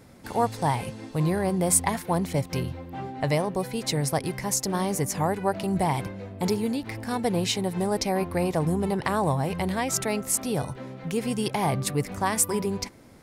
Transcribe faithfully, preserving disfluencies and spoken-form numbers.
or play when you're in this F one fifty. Available features let you customize its hard-working bed, and a unique combination of military-grade aluminum alloy and high-strength steel give you the edge with class-leading